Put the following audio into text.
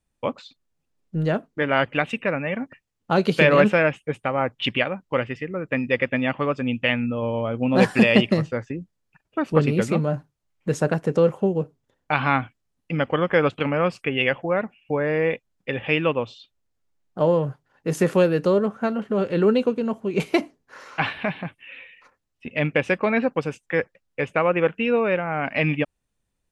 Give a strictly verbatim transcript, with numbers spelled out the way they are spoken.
Xbox, ¿Ya? de la clásica, la negra, Ay, qué pero genial. esa es- estaba chipeada, por así decirlo, de, ten- de que tenía juegos de Nintendo, alguno de Play y cosas así. Pues cositas, ¿no? Buenísima. Le sacaste todo el jugo. Ajá. Y me acuerdo que de los primeros que llegué a jugar fue el Halo dos. Oh, ese fue de todos los Halos lo- el único que no jugué. Sí, empecé con ese, pues es que estaba divertido, era en idioma.